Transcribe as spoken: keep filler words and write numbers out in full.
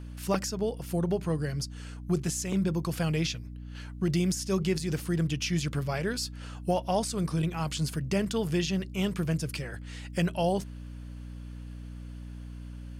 flexible, affordable programs with the same biblical foundation. Redeem still gives you the freedom to choose your providers, while also including options for dental, vision, and preventive care, and all